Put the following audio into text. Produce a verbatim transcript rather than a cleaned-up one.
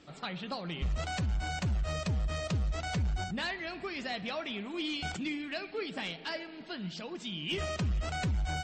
才是道理。男人贵在表里如一，女人贵在安分守己。